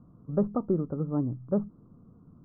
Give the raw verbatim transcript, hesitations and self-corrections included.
Bez papíru takzvaně. Bez